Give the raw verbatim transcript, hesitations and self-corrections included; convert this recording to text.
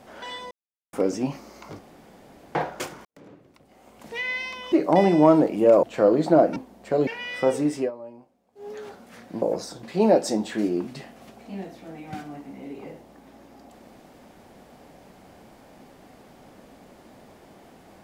Fuzzy. The only one that yelled. Charlie's not. Charlie. Fuzzy's yelling. Peanut's intrigued. Peanut's running around like an idiot.